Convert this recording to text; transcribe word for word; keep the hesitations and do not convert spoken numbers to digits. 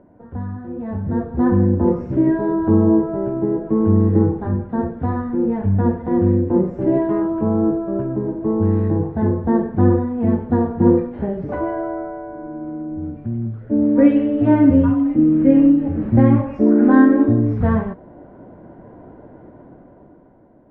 Free and easy, that's my style.